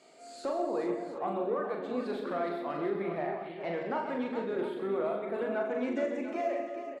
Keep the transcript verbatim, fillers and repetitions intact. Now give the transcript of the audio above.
solely on the work of Jesus Christ on your behalf. And there's nothing you can do to screw it up because there's nothing you did to get it.